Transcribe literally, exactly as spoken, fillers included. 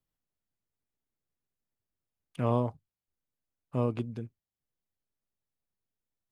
اه. اه جدا.